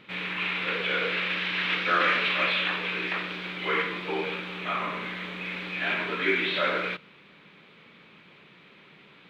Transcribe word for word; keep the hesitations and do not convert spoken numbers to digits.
But uh, variance question will be the way we both um, handle the beauty side of it.